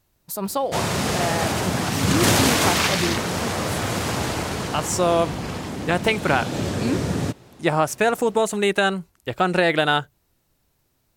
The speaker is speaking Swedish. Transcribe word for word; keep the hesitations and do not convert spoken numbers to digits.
som så. Eh, alltså, jag har tänkt på det här. Mm. Jag har spelat fotboll som liten. Jag kan reglerna.